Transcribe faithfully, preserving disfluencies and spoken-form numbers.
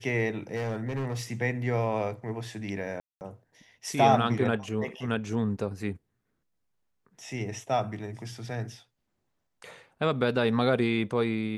che è almeno uno stipendio, come posso dire, Sì, è un- anche stabile, non è un'aggiu- che... un'aggiunta, sì. Sì, è stabile in questo senso. E vabbè, dai, magari poi